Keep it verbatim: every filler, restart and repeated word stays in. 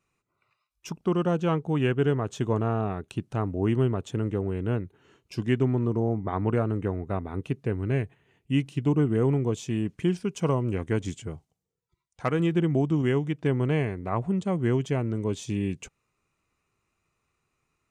축도를 하지 않고 예배를 마치거나 기타 모임을 마치는 경우에는 주기도문으로 마무리하는 경우가 많기 때문에 이 기도를 외우는 것이 필수처럼 여겨지죠. 다른 이들이 모두 외우기 때문에 나 혼자 외우지 않는 것이